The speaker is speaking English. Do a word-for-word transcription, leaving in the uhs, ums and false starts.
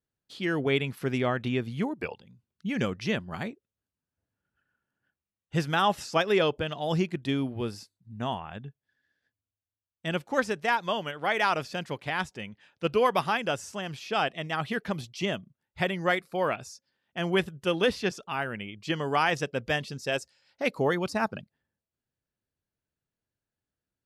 here waiting for the R D of your building. You know Jim, right? His mouth slightly open. All he could do was nod. And of course, at that moment, right out of central casting, the door behind us slams shut, and now here comes Jim, heading right for us. And with delicious irony, Jim arrives at the bench and says, "Hey, Corey, what's happening?"